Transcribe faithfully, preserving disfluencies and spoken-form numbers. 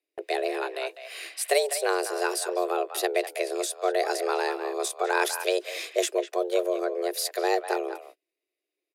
Byly hlady. Strýc nás zásoboval přebytky z hospody a z malého hospodářství, jež mu podivuhodně vzkvétalo.